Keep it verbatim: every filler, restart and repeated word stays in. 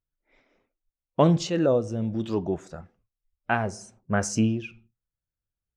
آنچه لازم بود رو گفتم. از مسیر،